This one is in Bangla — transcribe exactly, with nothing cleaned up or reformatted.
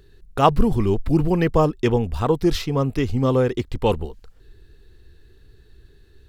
কাব্রু হল পূর্ব নেপাল এবং ভারতের সীমান্তে হিমালয়ের একটি পর্বত।